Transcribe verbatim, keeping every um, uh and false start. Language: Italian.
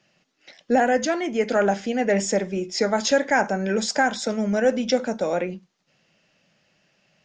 La ragione dietro alla fine del servizio va cercata nello scarso numero di giocatori.